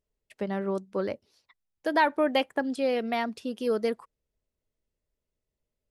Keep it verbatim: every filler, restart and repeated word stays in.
আসবে না রোদ বলে। তো তারপর দেখতাম যে ম্যাম ঠিকই ওদের